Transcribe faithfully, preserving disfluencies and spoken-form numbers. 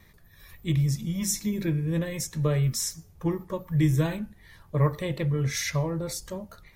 It is easily recognized by its bullpup design, rotatable shoulder stock,